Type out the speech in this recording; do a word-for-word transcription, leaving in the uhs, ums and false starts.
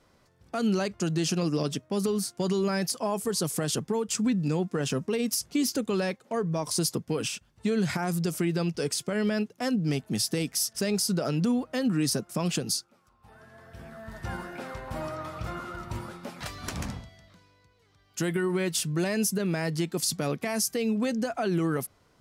Unlike traditional logic puzzles, Puddle Knights offers a fresh approach with no pressure plates, keys to collect, or boxes to push. You'll have the freedom to experiment and make mistakes, thanks to the undo and reset functions. Trigger Witch blends the magic of spellcasting with the allure of